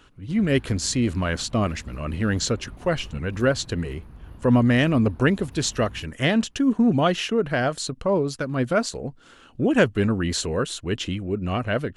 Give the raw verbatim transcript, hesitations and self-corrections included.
You may conceive my astonishment on hearing such a question addressed to me from a man on the brink of destruction, and to whom I should have supposed that my vessel would have been a resource which he would not have